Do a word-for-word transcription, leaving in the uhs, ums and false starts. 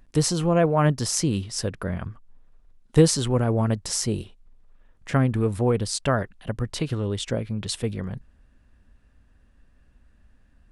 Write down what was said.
"This is what I wanted to see," said Graham. "This is what I wanted to see," trying to avoid a start at a particularly striking disfigurement.